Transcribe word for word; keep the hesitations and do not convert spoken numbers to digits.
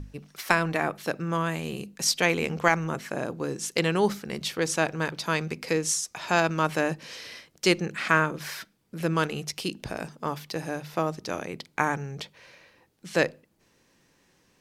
found out that my Australian grandmother was in an orphanage for a certain amount of time because her mother didn't have the money to keep her after her father died, and that